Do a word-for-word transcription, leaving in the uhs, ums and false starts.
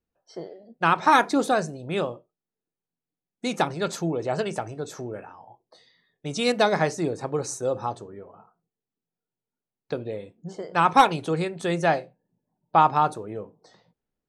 是，哪怕就算是你没有，你涨停就出了，假设你涨停就出了啦哦，你今天大概还是有差不多 百分之十二 左右啊，对不对？是，哪怕你昨天追在 百分之八 左右，